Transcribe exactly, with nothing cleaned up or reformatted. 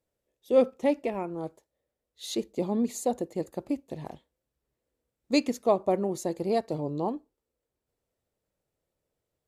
så upptäcker han att shit, jag har missat ett helt kapitel här. Vilket skapar en osäkerhet i honom.